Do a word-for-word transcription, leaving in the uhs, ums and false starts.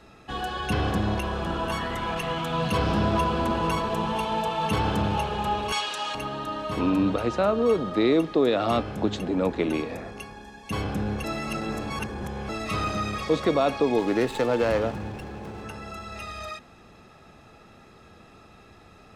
भाई साहब, देव तो यहाँ कुछ दिनों के लिए है, उसके बाद तो वो विदेश चला जाएगा।